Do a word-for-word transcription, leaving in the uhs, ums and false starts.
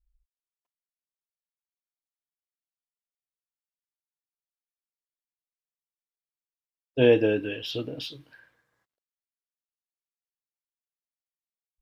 对对对，是的，是的。